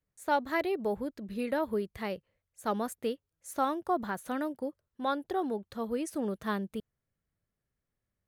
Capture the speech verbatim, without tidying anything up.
ସଭାରେ ବହୁତ୍ ଭିଡ଼ ହୋଇଥାଏ, ସମସ୍ତେ ସଁଙ୍କ ଭାଷଣକୁ ମନ୍ତ୍ରମୁଗ୍ଧ ହୋଇ ଶୁଣୁଥାନ୍ତି ।